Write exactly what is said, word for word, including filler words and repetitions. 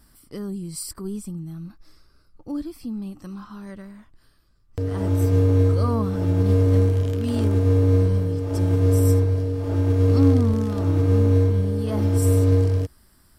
feel you squeezing them. What if you made them harder? That's it. Go on, make them really, really dense. Mmm, yes.